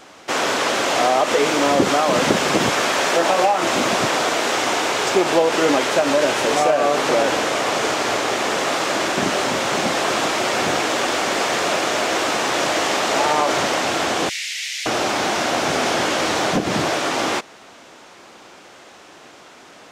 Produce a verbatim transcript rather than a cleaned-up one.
Uh, up to eighty miles an hour. For how long? It's going to blow through in like ten minutes, they oh, said. Okay. But